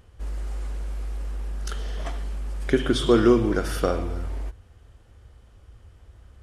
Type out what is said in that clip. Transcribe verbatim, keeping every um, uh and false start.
Quel que soit l'homme ou la femme,